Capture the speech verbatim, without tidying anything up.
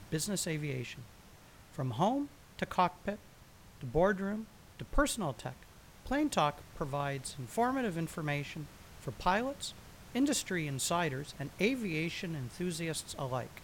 business aviation. From home to cockpit to boardroom to personal tech, Plane Talk provides informative information for pilots, industry insiders, and aviation enthusiasts alike.